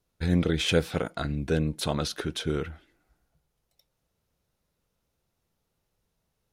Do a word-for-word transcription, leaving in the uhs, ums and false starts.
Henry Scheffer and then Thomas Couture.